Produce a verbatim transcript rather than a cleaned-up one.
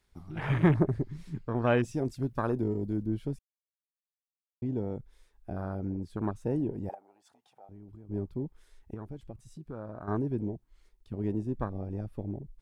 On va essayer un petit peu de parler de, de, de choses euh, euh, sur Marseille. Il y a la mûrisserie qui va réouvrir bientôt. Et en fait, je participe à, à un événement qui est organisé par euh, Léa Formand,